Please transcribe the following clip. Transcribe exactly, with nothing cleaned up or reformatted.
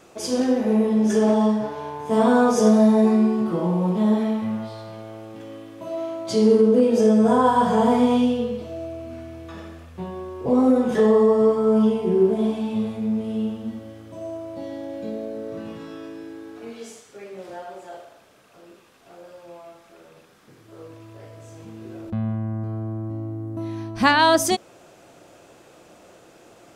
Turns a thousand corners, two beams of light, one for you and me. You just bring the levels up a, a little more for both, like the same. House